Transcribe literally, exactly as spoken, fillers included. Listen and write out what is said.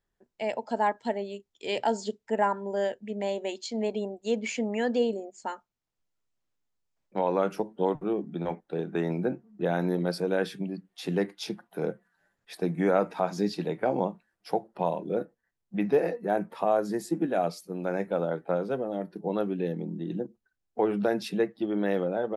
Eee, o kadar parayı, eee, azıcık gramlı bir meyve için vereyim diye düşünmüyor değil insan. Vallahi çok doğru bir noktaya değindin. Yani mesela şimdi çilek çıktı. İşte güya taze çilek ama çok pahalı. Bir de yani tazesi bile aslında ne kadar taze ben artık ona bile emin değilim. O yüzden çilek gibi meyveler